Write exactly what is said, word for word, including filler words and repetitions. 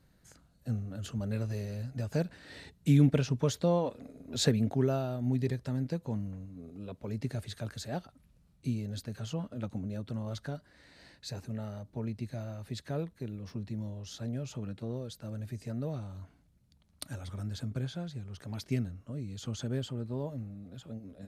en, en su manera de, de hacer, y un presupuesto se vincula muy directamente con la política fiscal que se haga. Y en este caso, en la Comunidad Autónoma Vasca, se hace una política fiscal que en los últimos años, sobre todo, está beneficiando a, a las grandes empresas y a los que más tienen, ¿no? Y eso se ve sobre todo en, eso, en,